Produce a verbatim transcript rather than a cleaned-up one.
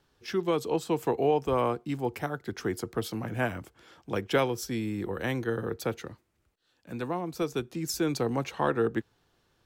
Tshuva is also for all the evil character traits a person might have, like jealousy or anger, et cetera. And the Rambam says that these sins are much harder